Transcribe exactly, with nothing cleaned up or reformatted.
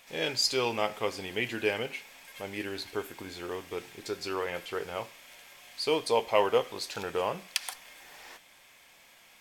and still not cause any major damage. My meter isn't perfectly zeroed, but it's at zero amps right now. So it's all powered up. Let's turn it on.